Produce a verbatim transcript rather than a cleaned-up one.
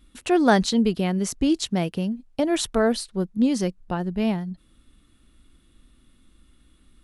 After luncheon began the speech-making, interspersed with music by the band.